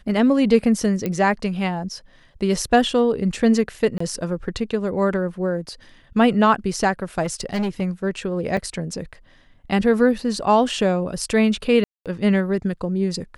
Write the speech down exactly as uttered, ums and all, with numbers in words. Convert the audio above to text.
In Emily Dickinson's Exacting Hands, the especial intrinsic fitness of a particular order of words might not be sacrificed to anything virtually extrinsic, and her verses all show a strange cadence of inner rhythmical music.